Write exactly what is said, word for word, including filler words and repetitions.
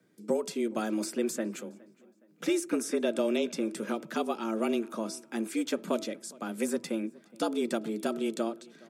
Brought to you by Muslim Central. Please consider donating to help cover our running costs and future projects by visiting w w w dot